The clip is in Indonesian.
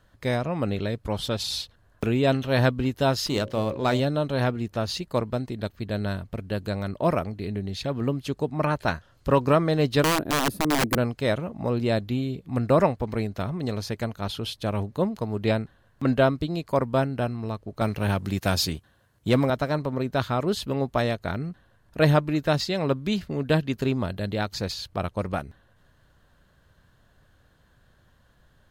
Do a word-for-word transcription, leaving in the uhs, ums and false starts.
Care menilai proses berian rehabilitasi atau layanan rehabilitasi korban tindak pidana perdagangan orang di Indonesia belum cukup merata. Program Manajer L S M Migrant Care, Mulyadi, mendorong pemerintah menyelesaikan kasus secara hukum, kemudian mendampingi korban dan melakukan rehabilitasi. Ia mengatakan pemerintah harus mengupayakan rehabilitasi yang lebih mudah diterima dan diakses para korban.